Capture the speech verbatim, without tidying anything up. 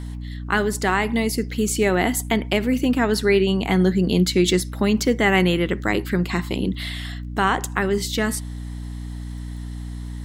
I was diagnosed with P C O S, and everything I was reading and looking into just pointed that I needed a break from caffeine. But I was just